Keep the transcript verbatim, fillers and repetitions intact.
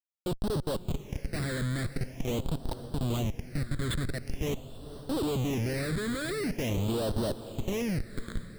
It would be more than anything you have left.